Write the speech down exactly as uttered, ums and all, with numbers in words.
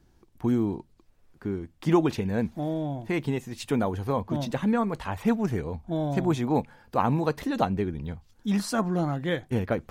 보유 그 기록을 재는 어. 세계 기네스 직접 나오셔서 그 어. 진짜 한 명 한 명 다 세보세요. 어. 세보시고 또 안무가 틀려도 안 되거든요. 일사불란하게. 예, 그러니까